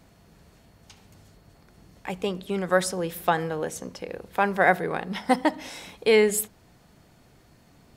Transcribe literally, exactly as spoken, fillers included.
I think universally fun to listen to, fun for everyone, is